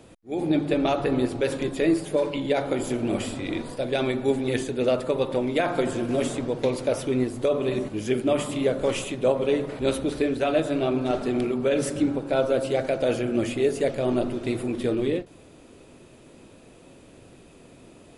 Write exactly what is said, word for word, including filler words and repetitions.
Głównym tematem jest bezpieczeństwo i jakość żywności. Stawiamy głównie jeszcze dodatkowo tą jakość żywności, bo Polska słynie z dobrej żywności, jakości dobrej. W związku z tym zależy nam na tym lubelskim pokazać, jaka ta żywność jest, jaka ona tutaj funkcjonuje.